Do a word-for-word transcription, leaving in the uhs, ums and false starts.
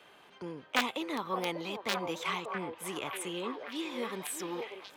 Erinnerungen lebendig halten. Sie erzählen, wir hören zu.